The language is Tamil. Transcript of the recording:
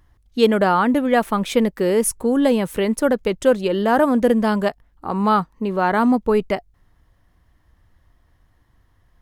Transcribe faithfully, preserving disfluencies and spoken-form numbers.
என்னோட ஆண்டு விழா ஃபங்ஷனுக்கு ஸ்கூல்ல என் ஃபிரண்ட்ஸோட பெற்றோர் எல்லாரும் வந்திருந்தாங்க. அம்மா, நீ வராம போயிட்ட.